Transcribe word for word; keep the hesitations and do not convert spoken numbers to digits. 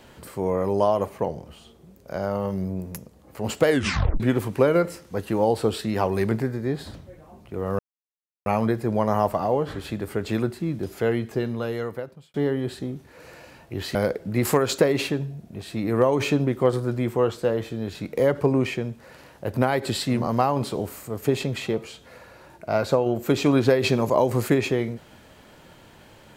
For a lot of problems. Um, from space, beautiful planet, but you also see how limited it is. You're around it in one and a half hours. You see the fragility, the very thin layer of atmosphere you see. You see uh, deforestation, you see erosion because of the deforestation, you see air pollution. At night you see amounts of uh, fishing ships. Uh, so visualization of overfishing.